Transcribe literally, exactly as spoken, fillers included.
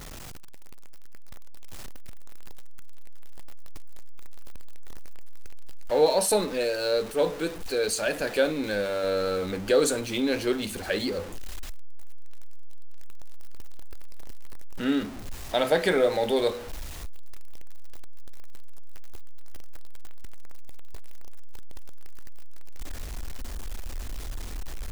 هو اصلا آه، براد بيت آه، ساعتها كان آه، متجوز انجلينا جولي في الحقيقه. امم انا فاكر الموضوع ده.